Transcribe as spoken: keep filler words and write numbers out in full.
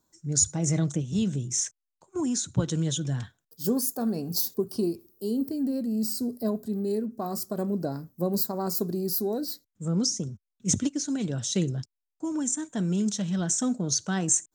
Meus pais eram terríveis. Como isso pode me ajudar? Justamente, porque entender isso é o primeiro passo para mudar. Vamos falar sobre isso hoje? Vamos sim. Explique isso melhor, Sheila. Como exatamente a relação com os pais